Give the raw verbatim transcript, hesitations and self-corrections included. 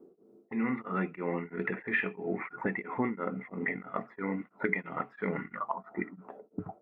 In unserer Region wird der Fischerberuf seit Jahrhunderten von Generation zu Generation ausgeübt.